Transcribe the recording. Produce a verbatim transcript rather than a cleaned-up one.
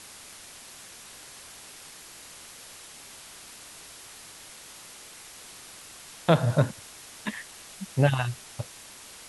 那